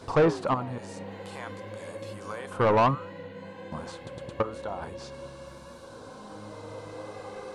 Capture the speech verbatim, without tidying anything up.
Placed on his camp bed, he lay for a long time with closed eyes.